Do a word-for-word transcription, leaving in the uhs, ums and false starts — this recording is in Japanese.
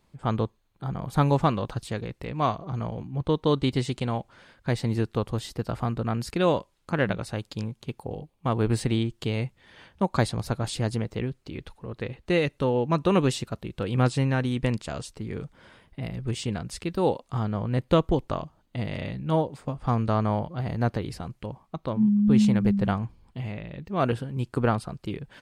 ファンド、あの、さん号ファンドを立ち上げて、まあ、あの、元々 ディーティー 式の会社にずっと投資してたファンドなんですけど、彼らが最近結構、まあ、ウェブスリー 系の会社も探し始めてるっていうところで、で、えっと、まあ、どの ブイシー かというと、イマジナリーベンチャーズっていう、えー、ブイシー なんですけど、あの、ネットアポーター、えー、のファウンダーの、えー、ナタリーさんと、あと ブイシー のベテラン、えー、でもあるニック・ブラウンさんっていう